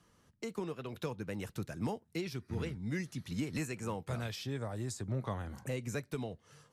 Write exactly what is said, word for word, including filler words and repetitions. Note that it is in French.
et qu'on aurait donc tort de bannir totalement, et je pourrais mmh. multiplier les exemples. Panaché, varié, c'est bon quand même. Exactement.